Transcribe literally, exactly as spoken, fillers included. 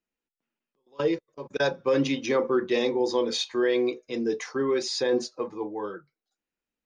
The life of that bungee jumper dangles on a string in the truest sense of the word.